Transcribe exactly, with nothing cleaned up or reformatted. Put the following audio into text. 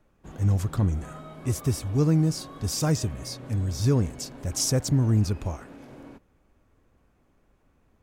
and overcoming them. It's this willingness, decisiveness, and resilience that sets Marines apart.